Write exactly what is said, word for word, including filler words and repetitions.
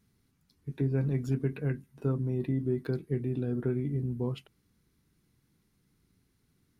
It is an exhibit at the Mary Baker Eddy Library in Boston.